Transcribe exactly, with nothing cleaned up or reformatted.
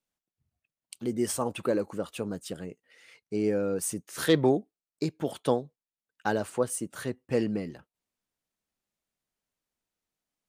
Les dessins, en tout cas la couverture m'a attiré et heu, c'est très beau et pourtant, à la fois, c'est très pêle-mêle.